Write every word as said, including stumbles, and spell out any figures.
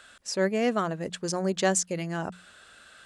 Sergey Ivanovich was only just getting up.